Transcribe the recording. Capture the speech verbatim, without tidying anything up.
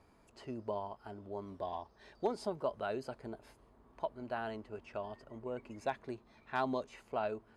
two bar and one bar. Once I've got those, I can pop them down into a chart and work exactly how much flow